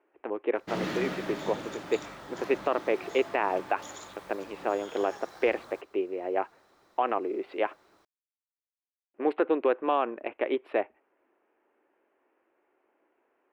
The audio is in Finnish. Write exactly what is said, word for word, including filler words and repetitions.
että voi kirjoittaa niistä yksityiskohtaisesti, mutta sitten tarpeeksi etäältä, jotta niihin saa jonkinlaista perspektiiviä ja analyysiä. Musta tuntuu, että mä oon ehkä itse